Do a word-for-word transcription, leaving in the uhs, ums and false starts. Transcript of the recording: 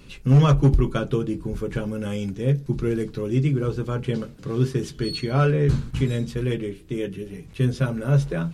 Nu numai cupru catodic, cum făceam înainte, cupru electrolitic, vreau să facem produse speciale, cine înțelege știe ce, ce înseamnă astea,